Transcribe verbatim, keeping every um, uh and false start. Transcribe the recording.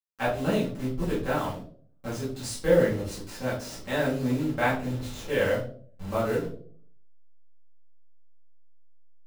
At length he put it down, as if despairing of success, and, leaning back in his chair, muttered,